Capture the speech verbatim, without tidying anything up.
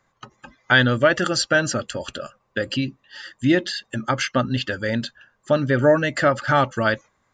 Eine weitere Spencer-Tochter, Becky, wird, im Abspann nicht erwähnt, von Veronica Cartwright